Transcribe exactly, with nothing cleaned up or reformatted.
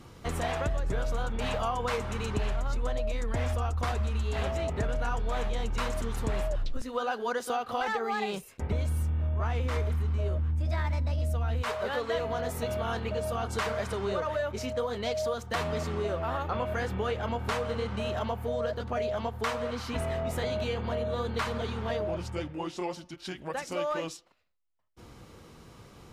Girls love me, always get it in. She wanna get ring, so I call Gideon. There was not one young G, two twins. Pussy wet like water, so I call Durian. This right here is the deal. So I hit a Khalil, one of six, my nigga, so I took her as the wheel. If she throwing next to a stack, bitch, she will. I'm a fresh boy, I'm a fool in the D. I'm a fool at the party, I'm a fool in the sheets. You say you getting money, little nigga, no you ain't. Want a stack boy, so I shit the chick, right to say cuss.